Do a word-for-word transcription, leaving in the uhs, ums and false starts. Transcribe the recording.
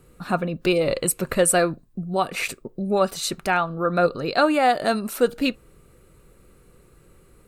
have any beer is because I watched Watership Down remotely. Oh yeah, um, for the people